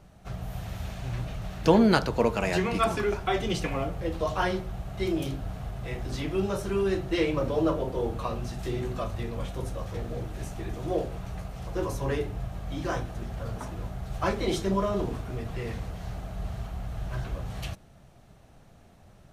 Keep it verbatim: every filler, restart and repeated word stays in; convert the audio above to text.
どんなところからやっていくのか。自分がする、相手にしてもらう、えっと、相手に、えっと、自分がする上で今どんなことを感じているかっていうのが一つだと思うんですけれども、例えばそれ以外といったらですけど、相手にしてもらうのも含めて